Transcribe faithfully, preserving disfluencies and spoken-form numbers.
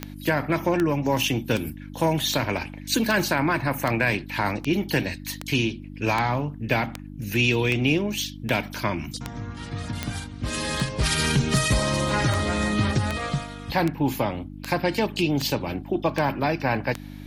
จากนครหลวงวอชิงตันของสหรัฐซึ่งท่านสามารถรับฟังได้ทางอินเทอร์เน็ตที่ ลาว ดอท วี โอ เอ นิวส์ ดอท คอม ท่านผู้ฟังข้าพเจ้ากิ่งสวรรค์ผู้ประกาศรายการ